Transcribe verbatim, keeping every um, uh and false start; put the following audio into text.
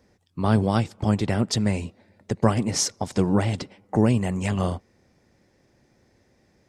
My wife pointed out to me the brightness of the red, green and yellow.